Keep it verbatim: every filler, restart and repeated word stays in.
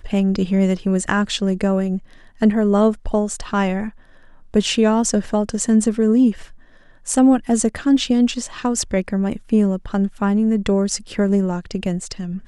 pang to hear that he was actually going, and her love pulsed higher. But she also felt a sense of relief, somewhat as a conscientious housebreaker might feel upon finding the door securely locked against him.